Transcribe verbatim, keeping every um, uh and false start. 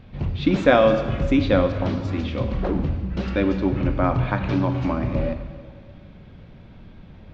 She sells seashells on the seashore. They were talking about hacking off my hair.